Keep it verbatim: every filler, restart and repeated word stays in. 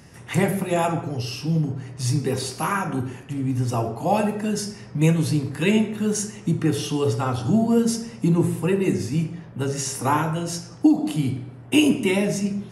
refrear o consumo desembestado de bebidas alcoólicas, menos encrencas e pessoas nas ruas e no frenesi das estradas, o que, em tese,